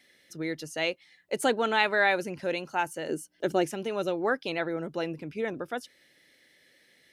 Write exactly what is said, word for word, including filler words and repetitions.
It's weird to say. It's like whenever I was in coding classes, if like something wasn't working, everyone would blame the computer, and the professor